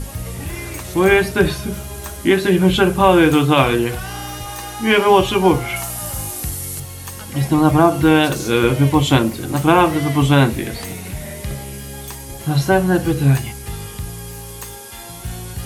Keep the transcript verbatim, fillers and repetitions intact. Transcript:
Bo jesteś... Jesteś wyczerpany totalnie. Nie wiem, o czym mówisz. Jestem naprawdę e, wypoczęty. Naprawdę wypoczęty jestem. Następne pytanie.